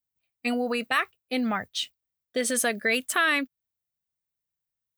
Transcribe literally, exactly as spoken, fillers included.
And we'll be back in March. This is a great time